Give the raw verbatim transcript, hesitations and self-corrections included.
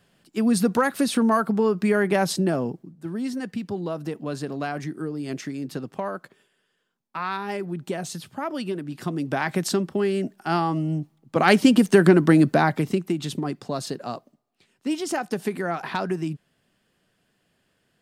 It was the breakfast remarkable at Be Our Guest? No. The reason that people loved it was it allowed you early entry into the park. I would guess it's probably going to be coming back at some point. Um, but I think if they're going to bring it back, I think they just might plus it up. They just have to figure out how do they